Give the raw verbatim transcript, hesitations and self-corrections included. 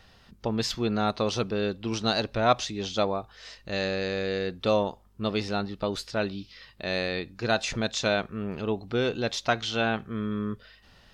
pomysły na to, żeby drużyna R P A przyjeżdżała do Nowej Zelandii lub Australii grać mecze rugby, lecz także